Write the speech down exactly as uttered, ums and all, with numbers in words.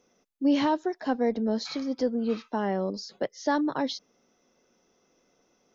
We have recovered most of the deleted files, but some are still